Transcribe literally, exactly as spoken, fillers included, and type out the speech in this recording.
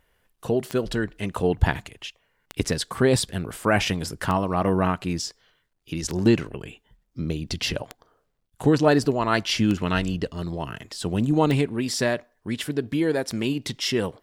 Cold filtered and cold packaged. It's as crisp and refreshing as the Colorado Rockies. It is literally made to chill. Coors Light is the one I choose when I need to unwind. So when you want to hit reset, reach for the beer that's made to chill.